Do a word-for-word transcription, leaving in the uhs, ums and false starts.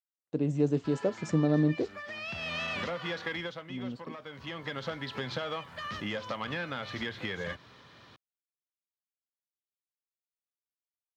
tres días de fiesta aproximadamente. Gracias, queridos amigos, por la atención que nos han dispensado y hasta mañana, si Dios quiere.